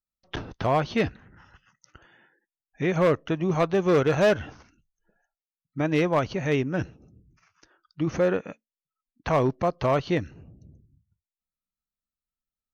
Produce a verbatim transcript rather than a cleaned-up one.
taket. Jeg hørte du hadde vært her, men jeg var ikke hjemme. Du får ta opp av taket.